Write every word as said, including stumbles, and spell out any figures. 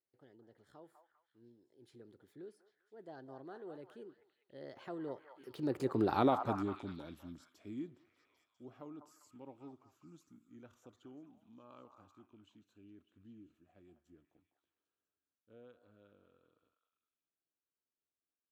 يكون عندهم داك الخوف يمشي لهم دوك الفلوس، وهذا نورمال. ولكن آه، حاولوا كما قلت لكم العلاقه ديالكم مع الفلوس تحيد، وحاولوا تستثمروا غير دوك الفلوس الا خسرتوهم ما يوقعش لكم شي تغيير كبير في الحياه ديالكم. آه، آه،